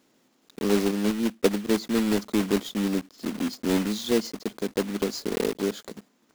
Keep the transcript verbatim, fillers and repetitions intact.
возобнови подбрось монетку и больше не матерись не обижайся только подбрасывай орешком